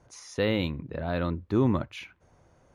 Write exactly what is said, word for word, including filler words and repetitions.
saying that I don't do much.